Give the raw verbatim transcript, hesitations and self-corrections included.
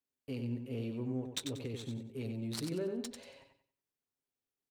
in a remote location in New Zealand.